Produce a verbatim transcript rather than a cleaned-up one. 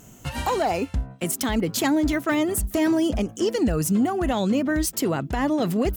Olé! It's time to challenge your friends, family, and even those know-it-all neighbors to a battle of wits